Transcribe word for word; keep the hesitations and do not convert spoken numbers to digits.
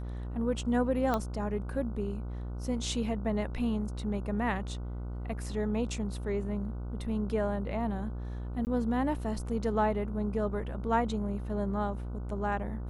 and which nobody else doubted could be, since she had been at pains to make a match, Exeter matron's phrasing, between Gil and Anna, and was manifestly delighted when Gilbert obligingly fell in love with the latter.